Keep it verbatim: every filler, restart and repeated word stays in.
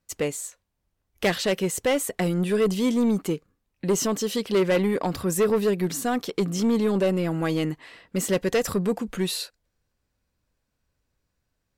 espèce. Car chaque espèce a une durée de vie limitée. Les scientifiques l'évaluent entre zéro virgule cinq et dix millions d'années en moyenne, mais cela peut être beaucoup plus.